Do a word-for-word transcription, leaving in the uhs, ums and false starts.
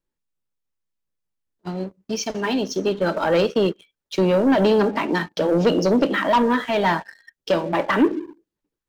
Ừ, đi xe máy thì chị đi được. Ở đấy thì chủ yếu là đi ngắm cảnh à, kiểu vịnh giống vịnh Hạ Long á, hay là kiểu bãi tắm?